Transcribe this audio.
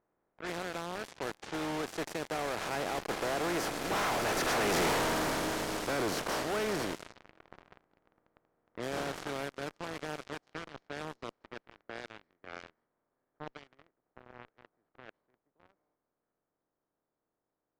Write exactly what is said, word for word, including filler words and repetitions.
three hundred dollars for two six amp hour high output batteries? Wow, that's crazy. That is crazy. Yeah, so I, that's why you got to put certain sales up to get these batteries, you guys. Probably